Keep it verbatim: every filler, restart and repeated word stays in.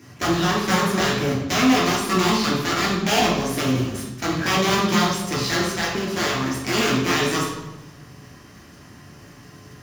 Combine funds like an internet destination for unbeatable savings, from premium gifts to show-stopping flowers and prizes.